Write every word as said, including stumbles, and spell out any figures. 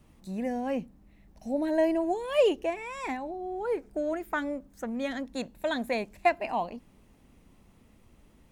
กี้เลยโทรมาเลยนะเว้ยแกโอ้ยกูนี่ฟังสำเนียงอังกฤษฝรั่งเศสแทบไม่ออก